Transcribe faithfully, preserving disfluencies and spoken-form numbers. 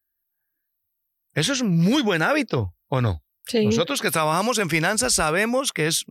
Eso es muy buen hábito, ¿o no? Sí. Nosotros que trabajamos en finanzas sabemos que es